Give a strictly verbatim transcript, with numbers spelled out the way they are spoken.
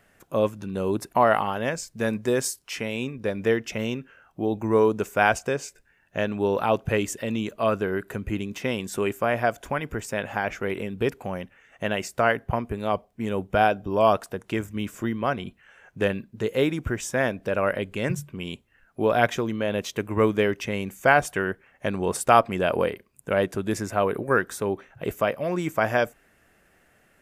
of the nodes are honest, then this chain, then their chain will grow the fastest and will outpace any other competing chain. So if I have twenty percent hash rate in Bitcoin and I start pumping up, you know, bad blocks that give me free money, then the eighty percent that are against me will actually manage to grow their chain faster and will stop me that way, right? So this is how it works. So if I only if I have